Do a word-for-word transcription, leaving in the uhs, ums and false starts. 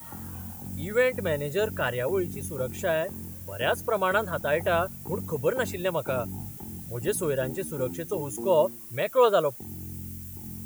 Event manager कार्यावळीची सुरक्षाय बऱ्याच प्रमाणांत हाताळटा म्हूण खबर नाशिल्लें म्हाका. म्हज्या सोयऱ्यांचे सुरक्षेचो हुस्को मेकळो जालो.